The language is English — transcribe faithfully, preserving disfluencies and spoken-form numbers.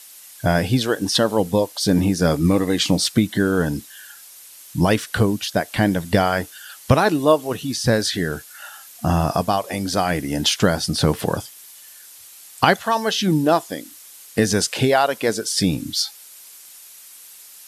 Uh, he's written several books, and he's a motivational speaker and life coach, that kind of guy. But I love what he says here uh, about anxiety and stress and so forth. I promise you nothing is as chaotic as it seems.